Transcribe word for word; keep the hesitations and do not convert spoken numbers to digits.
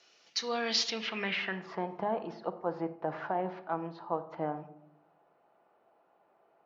Tourist Information Center is opposite the Five Arms Hotel.